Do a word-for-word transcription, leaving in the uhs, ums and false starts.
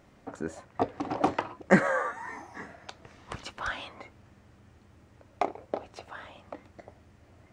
What's this? What'd you find? What'd you find?